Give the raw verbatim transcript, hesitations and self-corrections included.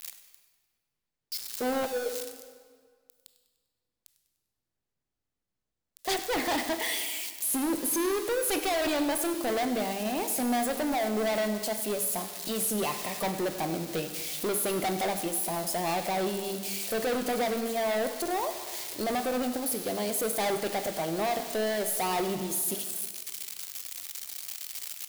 Sí, sí, pensé que habría más en Colombia, ¿eh? Se me hace como un lugar de mucha fiesta. Y sí, acá completamente les encanta la fiesta. O sea, acá hay, creo que ahorita ya venía otro, no me acuerdo bien cómo se llama ese, está el Tecate Pal Norte, está el I B C.